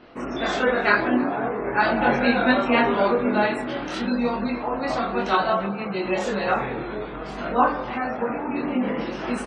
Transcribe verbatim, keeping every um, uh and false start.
Special captain and the statements he has brought to you guys, because you always always talk about Dada being in the aggressive era. What has what do you think is